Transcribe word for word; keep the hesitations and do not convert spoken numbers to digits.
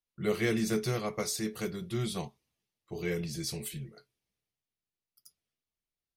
Le réalisateur a passé près de deux ans pour réaliser son film.